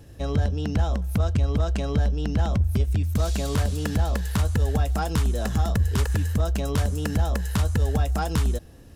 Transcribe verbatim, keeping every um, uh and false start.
And let me know, fucking fucking let me know. If you fucking let me know, fuck a wife, I need a hoe. If you fucking let me know, fuck a wife, I need a